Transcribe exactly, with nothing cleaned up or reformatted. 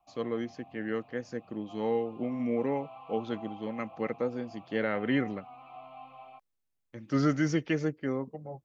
Solo dice que vio que se cruzó un muro o se cruzó una puerta sin siquiera abrirla. Entonces dice que se quedó como